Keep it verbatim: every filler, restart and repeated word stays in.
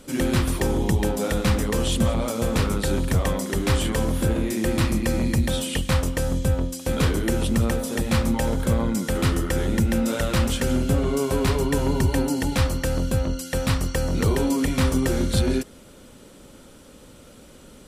Beautiful and your smile as it conquers your face. There's nothing more comforting than to know, know you exist.